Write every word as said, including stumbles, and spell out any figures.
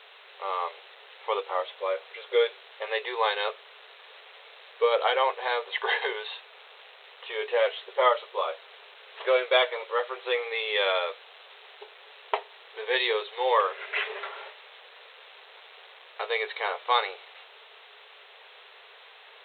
um, for the power supply, which is good, and they do line up, but I don't have the screws to attach the power supply. Going back and referencing the uh, the videos more, I think it's kind of funny